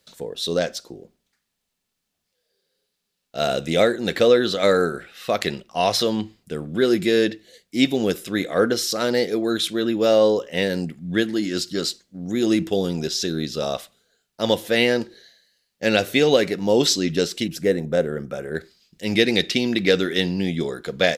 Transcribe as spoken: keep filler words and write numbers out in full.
for us, so that's cool. Uh, the art and the colors are fucking awesome. They're really good. Even with three artists on it, it works really well, and Ridley is just really pulling this series off. I'm a fan, and I feel like it mostly just keeps getting better and better. And getting a team together in New York, a